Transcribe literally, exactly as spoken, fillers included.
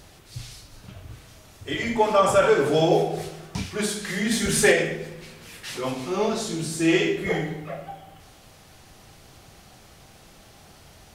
Et U condensateur vaut plus Q sur C. Donc un sur C, Q.